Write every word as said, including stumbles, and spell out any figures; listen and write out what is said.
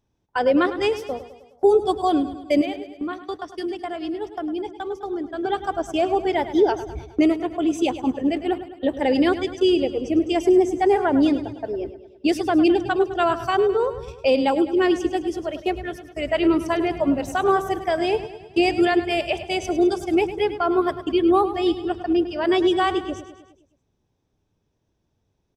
Además de eso, junto con tener más dotación de carabineros, también estamos aumentando las capacidades operativas de nuestras policías. Comprender que los, los carabineros de Chile, Policía de Investigación, necesitan herramientas también. Y eso también lo estamos trabajando. En la última visita que hizo, por ejemplo, el subsecretario Monsalve, conversamos acerca de que durante este segundo semestre vamos a adquirir nuevos vehículos también que van a llegar y que